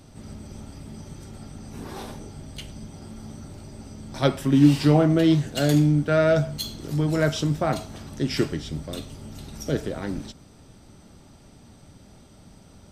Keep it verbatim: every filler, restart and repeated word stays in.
hopefully you'll join me and uh, we will have some fun. It should be some fun, but if it ain't,